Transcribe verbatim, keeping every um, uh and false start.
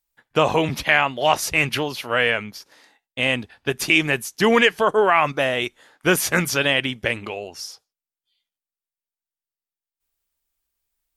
the hometown Los Angeles Rams, and the team that's doing it for Harambe, the Cincinnati Bengals.